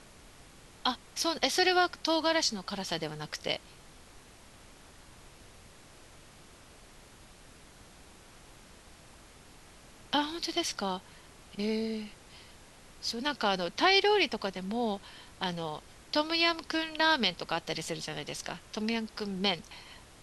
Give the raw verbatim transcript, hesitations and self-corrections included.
あ、そう、え、それは唐辛子の辛さではなくて。あ、本当ですか。へえ。そう、なんかあの、タイ料理とかでも、あの、トムヤムクンラーメンとかあったりするじゃないですか。トムヤムクン麺。